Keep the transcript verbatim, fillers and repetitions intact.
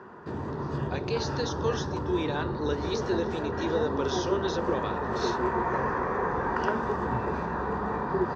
Aquestes constituiran la llista definitiva de persones aprovades.